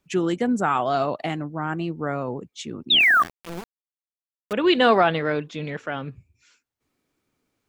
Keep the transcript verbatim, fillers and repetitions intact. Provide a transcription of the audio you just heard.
Julie Gonzalo, and Ronnie Rowe Junior What do we know Ronnie Rowe Junior from?